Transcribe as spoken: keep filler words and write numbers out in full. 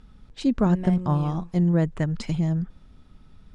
She brought them all and read them to him.